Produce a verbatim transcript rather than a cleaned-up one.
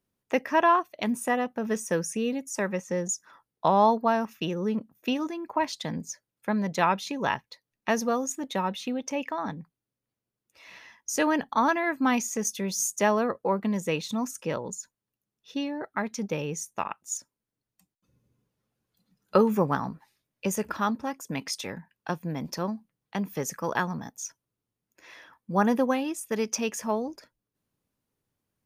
The cutoff and setup of associated services, all while fielding, fielding questions from the job she left, as well as the job she would take on. So, in honor of my sister's stellar organizational skills, here are today's thoughts. Overwhelm is a complex mixture of mental and physical elements. One of the ways that it takes hold